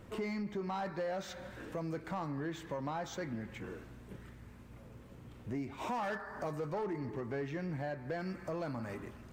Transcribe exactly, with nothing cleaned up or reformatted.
came to my desk from the Congress for my signature. The heart of the voting provision had been eliminated.